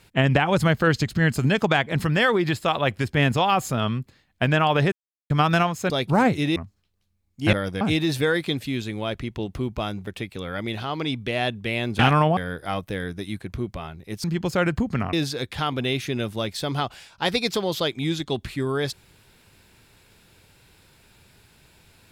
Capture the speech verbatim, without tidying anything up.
And that was my first experience with Nickelback. And from there, we just thought, like, this band's awesome. And then all the hits come out, and then all of a sudden, like, right. It is, yeah, it is very confusing why people poop on particular. I mean, how many bad bands I don't know there, out there that you could poop on? It's and people started pooping on it. Is a combination of, like, somehow, I think it's almost like musical purists.